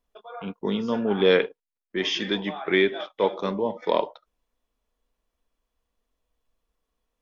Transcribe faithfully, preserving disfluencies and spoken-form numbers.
incluindo uma mulher vestida de preto tocando uma flauta.